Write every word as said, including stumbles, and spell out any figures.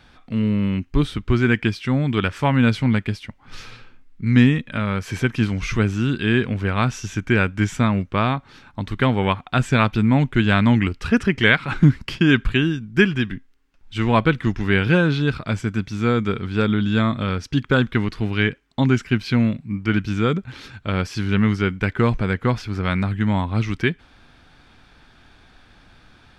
on peut se poser la question de la formulation de la question. Mais euh, c'est celle qu'ils ont choisie et on verra si c'était à dessein ou pas. En tout cas, on va voir assez rapidement qu'il y a un angle très très clair qui est pris dès le début. Je vous rappelle que vous pouvez réagir à cet épisode via le lien euh, SpeakPipe que vous trouverez en description de l'épisode. Euh, si jamais vous êtes d'accord, pas d'accord, si vous avez un argument à rajouter.